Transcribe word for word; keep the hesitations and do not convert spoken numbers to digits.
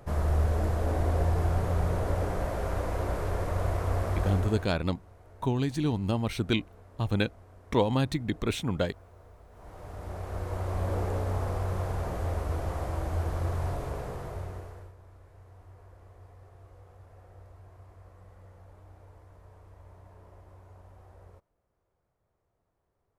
ഏകാന്തത കാരണം കോളേജിലെ ഒന്നാം വർഷത്തിൽ അവന് ട്രോമാറ്റിക് ഡിപ്രഷൻ ഉണ്ടായി.